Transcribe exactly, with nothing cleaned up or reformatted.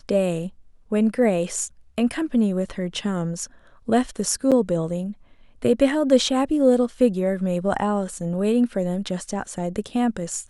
day, when Grace, in company with her chums, left the school building, they beheld the shabby little figure of Mabel Allison waiting for them just outside the campus.